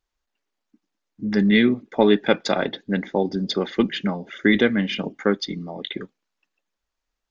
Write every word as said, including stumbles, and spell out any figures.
The new polypeptide then folds into a functional three-dimensional protein molecule.